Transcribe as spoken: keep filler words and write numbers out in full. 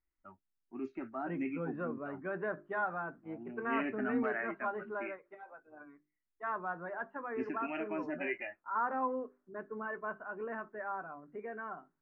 तो और उसके बाद अरे मैगी को गजब भूनता भाई हूँ। गजब, क्या बात की, कितना हाँ, एक सुनने में नंबर इतना आइटम स्वादिष्ट लग बनती रहा है। है, क्या बता रहे हैं। क्या बात भाई, अच्छा भाई एक जैसे बात तुम्हारा सुन कौन लो, सा मैं तरीका है? आ रहा हूँ, मैं तुम्हारे पास अगले हफ्ते आ रहा हूँ, ठीक है ना।